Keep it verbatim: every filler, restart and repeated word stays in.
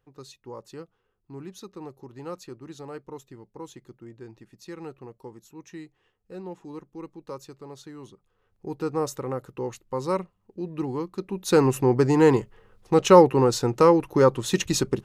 ситуация, но липсата на координация дори за най-прости въпроси, като идентифицирането на ковид случаи, е нов удар по репутацията на Съюза. От една страна като общ пазар, от друга като ценностно обединение. В началото на есента, от която всички се